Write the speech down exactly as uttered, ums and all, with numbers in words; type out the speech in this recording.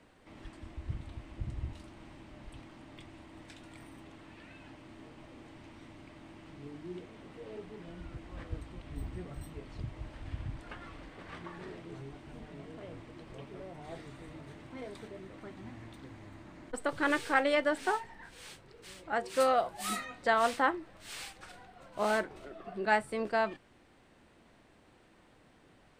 दोस्तों खाना खा लिया दोस्तों। आज को चावल था और गाय सिम का